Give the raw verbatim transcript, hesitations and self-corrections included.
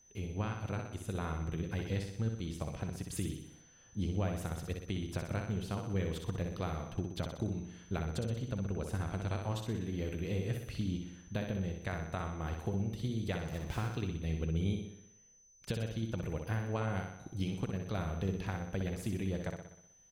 เองว่ารัฐอิสลามหรือ ไอ เอส เมื่อปี สองพันสิบสี่ หญิงวัย สามสิบเอ็ด ปีจากรัฐนิวเซาท์เวลส์คนดังกล่าวถูกจับกุมหลังเจ้าหน้าที่ตำรวจสหพันธรัฐออสเตรเลียหรือ เอ เอฟ พี ได้ดำเนินการตามหมายค้นที่ยังแอนพาร์คลีในวันนี้เจ้าหน้าที่ตำรวจอ้างว่าหญิงคนดังกล่าวเดินทางไปยังซีเรียกับ